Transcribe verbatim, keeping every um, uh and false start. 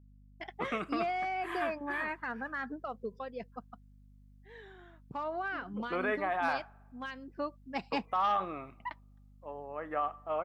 เย้เก่งมากถามตั้งนานเพิ่งตอบถูกข้อเดียวเพราะว่ามันทุกเม็ดมันทุกเม็ดถูกต้องโอ้ยเยอะเออ